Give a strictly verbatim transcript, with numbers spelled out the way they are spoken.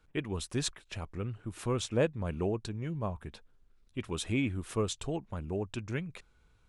It was this chaplain who first led my lord to Newmarket. It was he who first taught my lord to drink.